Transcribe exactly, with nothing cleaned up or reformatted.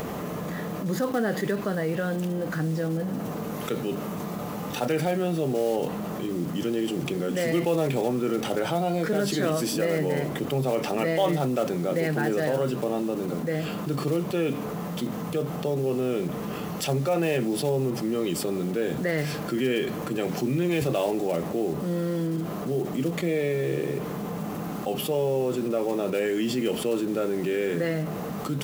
무섭거나 두렵거나 이런 감정은? 그러니까 뭐 다들 살면서 뭐 이런 얘기 좀 웃긴가요? 네. 죽을 뻔한 경험들은 다들 하나씩 그렇죠. 있으시잖아요. 네, 뭐 네. 교통사고를 당할 네. 뻔한다든가 네, 높은 떨어질 뻔한다든가. 네. 근데 그럴 때 느꼈던 거는 잠깐의 무서움은 분명히 있었는데 네. 그게 그냥 본능에서 나온 것 같고 음. 뭐 이렇게 없어진다거나 내 의식이 없어진다는 게 네.